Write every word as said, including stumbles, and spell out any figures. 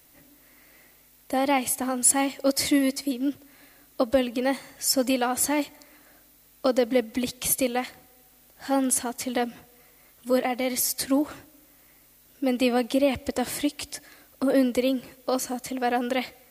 Da reiste han seg og truet vinden og bølgene, så de la seg, og det ble blikkstille. Han sa til dem, hvor er deres tro? Men de var grepet av frykt og undring og sa til hverandre,